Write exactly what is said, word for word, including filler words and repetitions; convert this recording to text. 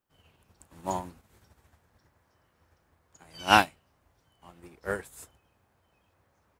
among I and I on the earth.